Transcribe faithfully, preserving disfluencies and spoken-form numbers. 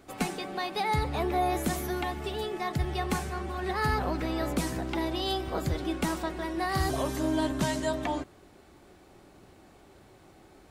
Ketmaydi endi esa surating dardimga malham bo'lar. Oldin yozgan xatlaring hozirgidan farqlanar. Orzular qayda qoldi?